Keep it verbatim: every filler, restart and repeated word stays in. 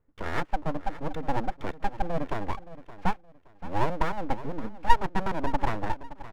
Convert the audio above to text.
காசை கொடுத்த கூட்டிட்டு வந்து கஷ்டத்துல இருக்காங்க. ஏன்டா இந்த டீம் இவ்வளவு மட்டமா நடந்துக்கிறாங்க?